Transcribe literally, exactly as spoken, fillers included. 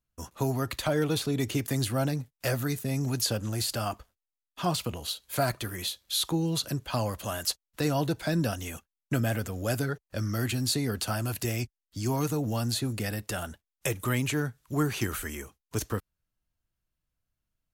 who work tirelessly to keep things running, everything would suddenly stop. Hospitals, factories, schools, and power plants, they all depend on you. No matter the weather, emergency, or time of day, you're the ones who get it done. At Grainger, we're here for you with